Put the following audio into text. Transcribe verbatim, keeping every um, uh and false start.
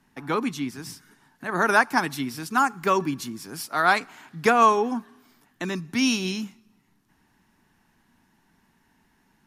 Like Go be Jesus. Never heard of that kind of Jesus. Not go be Jesus, all right? Go and then be